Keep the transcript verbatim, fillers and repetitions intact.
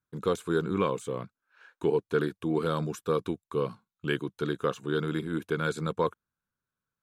kasvojen yläosaan, kohotteli tuuheaa mustaa tukkaa, liikutteli kasvojen yli yhtenäisenä pak...